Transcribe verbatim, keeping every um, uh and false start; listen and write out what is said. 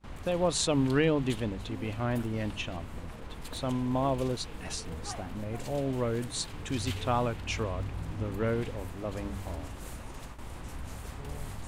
There was some real divinity behind the enchantment, some marvelous essence that made all roads to Zitala trod, the road of loving all.